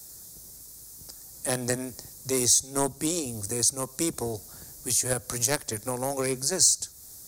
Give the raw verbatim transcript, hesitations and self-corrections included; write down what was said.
And then there is no being, there is no people which you have projected, no longer exist.